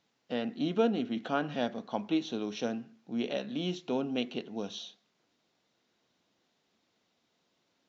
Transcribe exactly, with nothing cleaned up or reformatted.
And even if we can't have a complete solution, we at least don't make it worse.